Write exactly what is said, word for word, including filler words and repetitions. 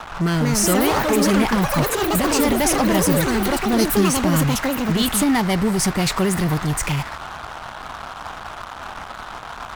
Málo soli a pouze nealko. Večer bez obrazovek pro kvalitní spánek. Více na webu Vysoké školy zdravotnické.